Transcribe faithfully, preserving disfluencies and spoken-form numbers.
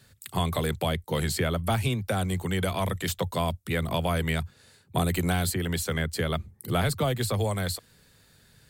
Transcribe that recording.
hankaliin paikkoihin siellä. Vähintään niin kuin niiden arkistokaappien avaimia. Mä ainakin näen silmissäni, että siellä lähes kaikissa huoneissa